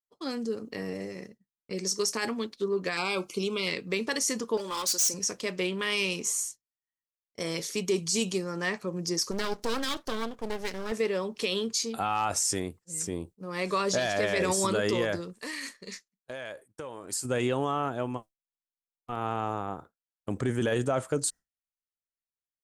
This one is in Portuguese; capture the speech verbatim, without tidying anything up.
Quando, é, eles gostaram muito do lugar, o clima é bem parecido com o nosso, assim, só que é bem mais é, fidedigno, né? Como diz, quando é outono é outono, quando é verão é verão, quente. Ah, sim, sim. Não é igual a gente que é É, é, verão o isso ano daí é. todo. É, então, isso daí é uma, é uma, uma- é um privilégio da África do Sul.